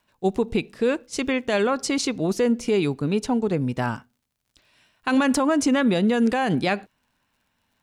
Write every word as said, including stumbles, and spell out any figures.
오프피크 십일 달러 칠십오 센트의 요금이 청구됩니다. 항만청은 지난 몇 년간 약